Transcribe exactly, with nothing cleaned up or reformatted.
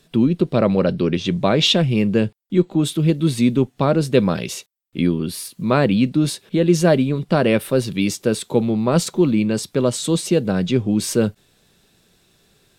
gratuito para moradores de baixa renda e o custo reduzido para os demais, e os maridos realizariam tarefas vistas como masculinas pela sociedade russa.